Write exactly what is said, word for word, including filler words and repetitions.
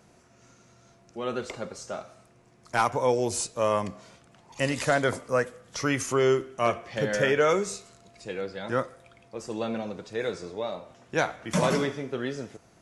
What other type of stuff? Apples, um, any kind of like tree fruit, uh, like potatoes. Potatoes, yeah. Yeah. Oh, so lemon on the potatoes as well. Yeah. Why do we think the reason for?